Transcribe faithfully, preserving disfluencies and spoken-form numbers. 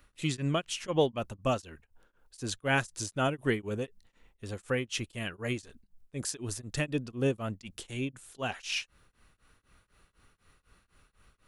She's in much trouble about the buzzard. Says Grass does not agree with it, is afraid she can't raise it. Thinks it was intended to live on decayed flesh.